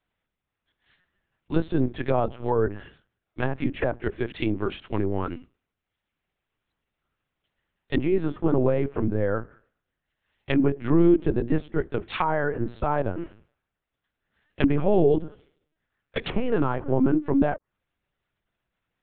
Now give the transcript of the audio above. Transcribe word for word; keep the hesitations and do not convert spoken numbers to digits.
Listen to God's word. Matthew chapter fifteen, verse twenty-one. And Jesus went away from there and withdrew to the district of Tyre and Sidon. And behold, a Canaanite woman from that